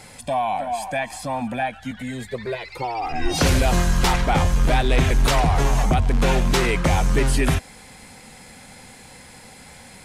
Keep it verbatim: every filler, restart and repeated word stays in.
Star, stacks on black, you can use the black card. Pull up, hop out, valet the car. About to go big, got bitches